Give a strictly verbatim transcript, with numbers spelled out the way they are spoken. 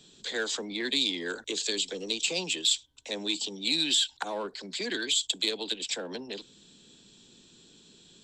compare from year to year if there's been any changes. And we can use our computers to be able to determine